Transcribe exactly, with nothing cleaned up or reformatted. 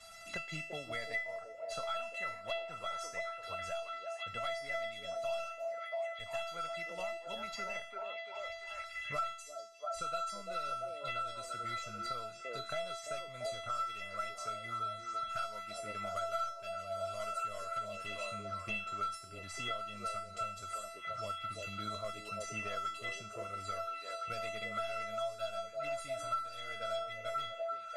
the people where they are. So I don't care what device they comes out, a device we haven't even thought of. If that's where the people are, we'll meet you there. Right. So that's on the, you know, the distribution. So the kind of segments you're targeting, right? So you have obviously the mobile app, and you know, a lot of your communication being towards the B two C audience in terms of what people can do, how they can see their vacation photos or where they're getting married and all that. And B two C is another area that I've been very